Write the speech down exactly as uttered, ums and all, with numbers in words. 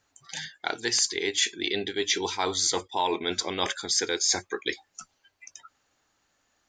At this stage, the individual Houses of Parliament are not considered separately.